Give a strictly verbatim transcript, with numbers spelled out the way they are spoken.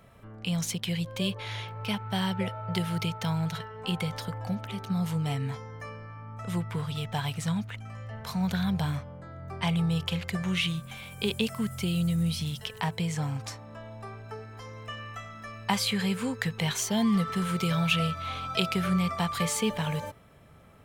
et en sécurité, capable de vous détendre et d'être complètement vous-même. Vous pourriez par exemple prendre un bain, allumer quelques bougies et écouter une musique apaisante. Assurez-vous que personne ne peut vous déranger et que vous n'êtes pas pressé par le